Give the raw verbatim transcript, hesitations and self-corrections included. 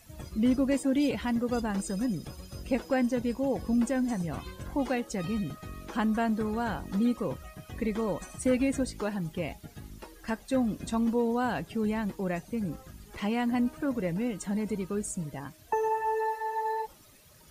미국의 소리 한국어 방송은 객관적이고 공정하며 포괄적인 한반도와 미국 그리고 세계 소식과 함께 각종 정보와 교양, 오락 등 다양한 프로그램을 전해드리고 있습니다.